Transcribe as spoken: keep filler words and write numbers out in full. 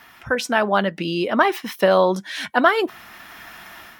person I want to be? Am I fulfilled? Am I